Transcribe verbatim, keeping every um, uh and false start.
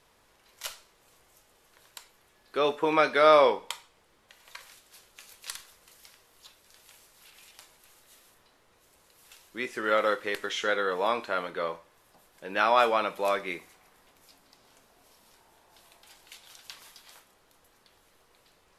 Go, Puma, go! We threw out our paper shredder a long time ago, and now I want a Vloggie.